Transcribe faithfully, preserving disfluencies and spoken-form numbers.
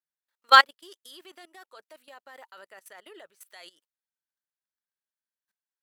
వారికి ఈ విధంగా కొత్త వ్యాపార అవకాశాలు లభిస్తాయి.